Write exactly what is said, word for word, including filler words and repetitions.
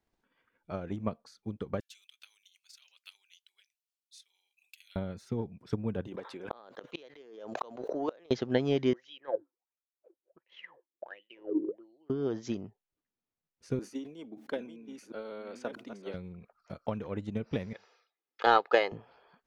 uh, remarks untuk baca untuk tahun ni masa awal tahun ni tu kan. So uh, so semua dah dibaca lah. Ha, tapi ada yang bukan buku kat ni, sebenarnya dia zin tau. Ada dua zin. So zin ni bukan this uh, something yang uh, on the original plan kan? Ah, bukan.